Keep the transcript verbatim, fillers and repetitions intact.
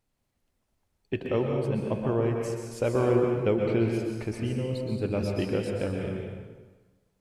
It owns and operates several local casinos in the Las Vegas area.